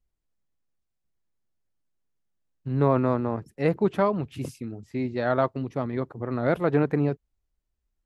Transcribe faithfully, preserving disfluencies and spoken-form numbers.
No, no, no. He escuchado muchísimo, sí, ya he hablado con muchos amigos que fueron a verla. Yo no he tenido.